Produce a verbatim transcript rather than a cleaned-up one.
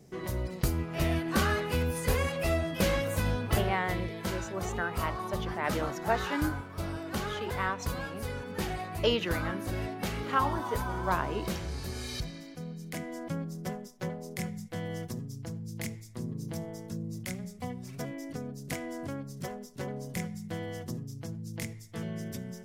And this listener had such a fabulous question. She asked me, Adrienne, how is it right